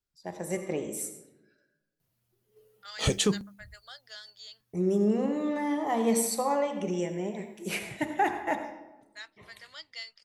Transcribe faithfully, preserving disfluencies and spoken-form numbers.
Você vai fazer três. Olha, acho que dá pra fazer uma gangue, hein? Menina, aí é só alegria, né? Dá pra fazer uma gangue.